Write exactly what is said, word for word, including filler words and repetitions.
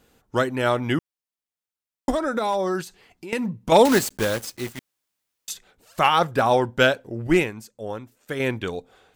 right now, new two hundred dollars in bonus bets if your five dollar bet wins on FanDuel.